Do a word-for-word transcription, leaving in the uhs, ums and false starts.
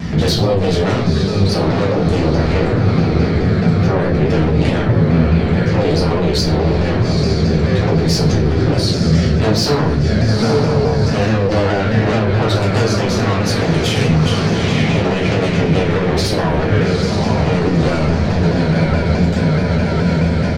Just one is around some little deal that here. For we don't care. Please always know there will be something with us. And so, I know that when it comes to business now it's going to change. You know, you can make it bigger or smaller. And uh